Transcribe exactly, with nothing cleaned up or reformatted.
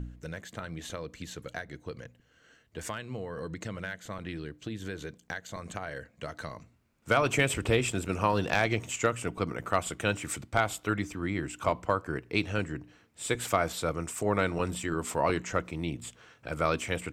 the next time you sell a piece of ag equipment. To find more or become an Axon dealer, please visit axon tire dot com. Valley Transportation has been hauling ag and construction equipment across the country for the past thirty-three years. Call Parker at eight hundred, six five seven, four nine one zero for all your trucking needs. At Valley Transportation,